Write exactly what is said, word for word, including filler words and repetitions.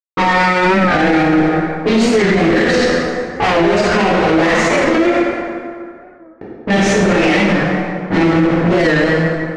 Um, these three fingers are what's called elastic. That's the brand. Um, they're